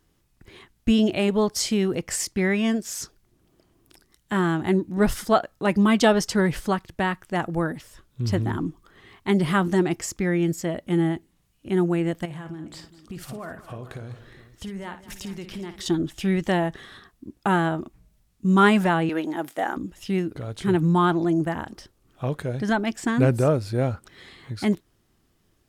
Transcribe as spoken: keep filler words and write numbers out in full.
being able to experience um, and reflect, like my job is to reflect back that worth mm-hmm. to them and to have them experience it in a in a way that they haven't before. Okay. Through that, through the connection, through the uh, my valuing of them, through gotcha. kind of modeling that. Okay. Does that make sense? That does, yeah. Ex- and